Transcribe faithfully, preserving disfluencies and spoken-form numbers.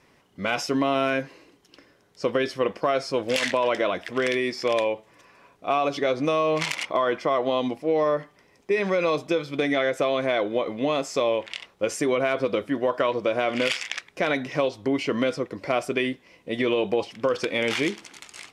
Mastermind. So basically for the price of one bottle, I got like three of these. So I'll let you guys know. I already tried one before. Didn't really know the difference, but then I guess I only had one once. So let's see what happens after a few workouts after having this. Kind of helps boost your mental capacity and give you a little burst of energy.